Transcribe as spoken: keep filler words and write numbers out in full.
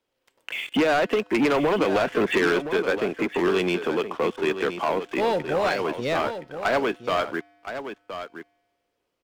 Yeah, I think that, you know, one of the lessons here is that I think people really need to look closely at their policies. Oh, boy. I always thought, I always thought, I always thought,